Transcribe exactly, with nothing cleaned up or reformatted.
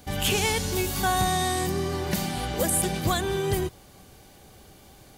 คิดไม่ฝันว่าสักวันหนึ่ง